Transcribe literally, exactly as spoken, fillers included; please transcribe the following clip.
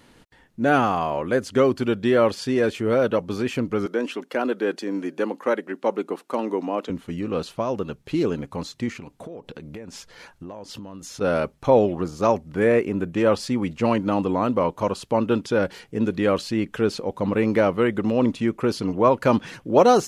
Now, let's go to the D R C. As you heard, opposition presidential candidate in the Democratic Republic of Congo, Martin Fayulu, has filed an appeal in the Constitutional Court against last month's uh, poll result there in the D R C. We joined now on the line by our correspondent uh, in the D R C, Chris Okamringa. Very good morning to you, Chris, and welcome. What are